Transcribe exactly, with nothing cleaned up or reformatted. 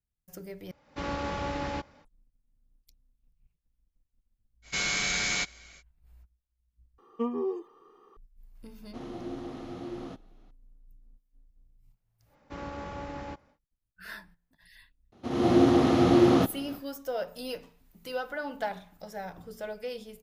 ¿Tú qué piensas? Ujú. Sí, justo. Y te iba a preguntar, o sea, justo lo que dijiste.